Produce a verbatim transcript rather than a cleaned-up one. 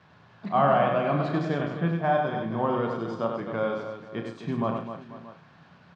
All right, like I'm just gonna stay on a pitch path and ignore the rest of this stuff because it's too much.